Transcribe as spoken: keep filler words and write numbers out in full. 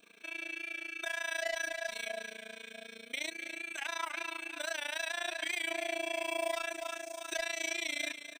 من أعناب والزيتون